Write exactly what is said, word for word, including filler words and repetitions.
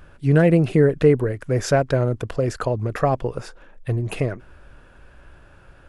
Uniting here at daybreak, they sat down at the place called Metropolis and encamped.